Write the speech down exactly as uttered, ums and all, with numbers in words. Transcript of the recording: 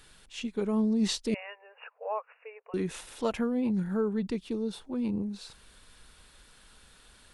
She could only stand and squawk feebly, fluttering her ridiculous wings.